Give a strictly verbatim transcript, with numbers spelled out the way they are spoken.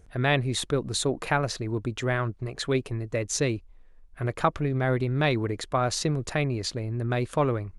A man who spilt the salt callously would be drowned next week in the Dead Sea, and a couple who married in May would expire simultaneously in the May following.